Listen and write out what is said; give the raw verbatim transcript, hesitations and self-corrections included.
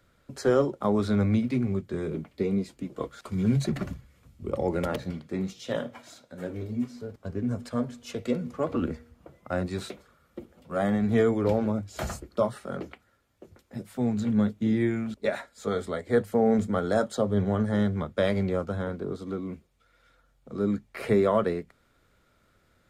Tell I was in a meeting with the Danish beatbox community. We're organizing Danish champs, and that means that I didn't have time to check in properly. I just ran in here with all my stuff and headphones in my ears. Yeah, so it's like headphones, my laptop in one hand, my bag in the other hand. It was a little, a little chaotic.